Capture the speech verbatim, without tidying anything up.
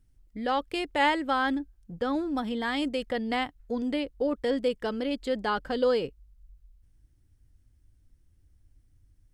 लौह्के पैह्‌लवान द'ऊं महिलाएं दे कन्नै उं'दे होटल दे कमरे च दाखल होए।